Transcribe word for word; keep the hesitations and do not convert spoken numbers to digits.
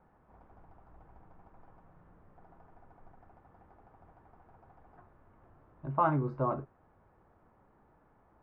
And finally we'll start